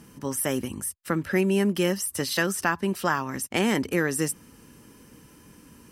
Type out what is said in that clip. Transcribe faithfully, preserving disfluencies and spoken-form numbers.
savings, from premium gifts to show-stopping flowers and irresistible